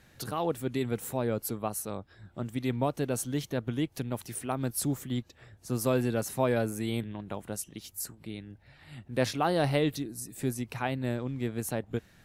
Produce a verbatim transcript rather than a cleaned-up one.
Traut, für den wird Feuer zu Wasser. Und wie die Motte das Licht erblickt und auf die Flamme zufliegt, so soll sie das Feuer sehen und auf das Licht zugehen. Der Schleier hält für sie keine Ungewissheit